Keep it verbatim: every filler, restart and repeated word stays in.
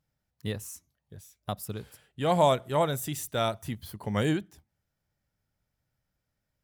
Yes, yes. Absolut. Jag har, jag har en sista tips för att komma ut.